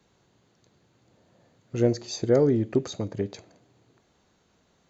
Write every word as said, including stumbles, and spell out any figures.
женские сериалы ютуб смотреть